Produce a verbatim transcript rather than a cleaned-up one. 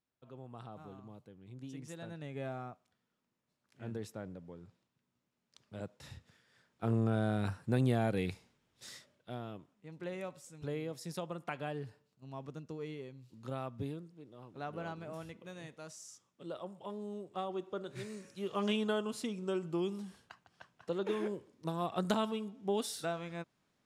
Bago mo mahabol uh, mga time. Hindi instant. Sila na eh, kaya understandable. At ang uh, nangyari, um, yung playoffs, playoffs yung sobrang tagal. Umabot ng two a.m. Grabe yun. Kalaban namin Onyx na eh. Tapos, wala, ang, ang awit pa na, yung, yung, ang hina ng signal dun. Talagang, naka, ang daming boss. Daming